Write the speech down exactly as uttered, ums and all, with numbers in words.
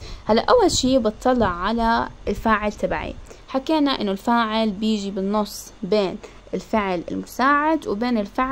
هلا اول شي بطلع على الفاعل تبعي. حكينا انه الفاعل بيجي بالنص بين الفعل المساعد وبين الفعل